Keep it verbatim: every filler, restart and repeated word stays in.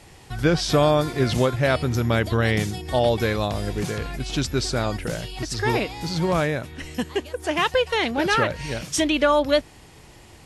This song is what happens in my brain all day long, every day. It's just this soundtrack. This That's is great. Who, this is who I am. It's a happy thing. Why That's not? Right, yeah. Cindy Dole with